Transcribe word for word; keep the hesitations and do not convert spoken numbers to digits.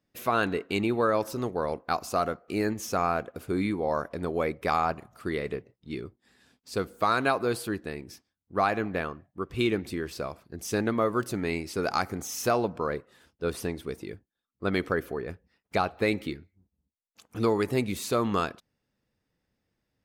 find it anywhere else in the world outside of inside of who you are and the way God created you. So find out those three things, write them down, repeat them to yourself, and send them over to me so that I can celebrate those things with you. Let me pray for you. God, thank you. Lord, we thank you so much